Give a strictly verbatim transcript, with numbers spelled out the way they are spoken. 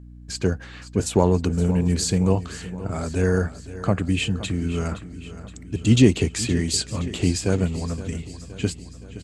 with Swallow the Moon, a new single. Uh, their contribution to uh, the D J Kick series on K seven, one of the just